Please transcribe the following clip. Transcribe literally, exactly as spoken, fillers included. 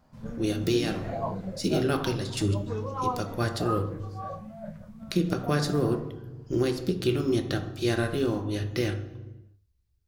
wi abiro ci ilokki lacuc i Pakwach road. Ki i Pakwach road ngwec pi kilomita pyeraryo wi adek.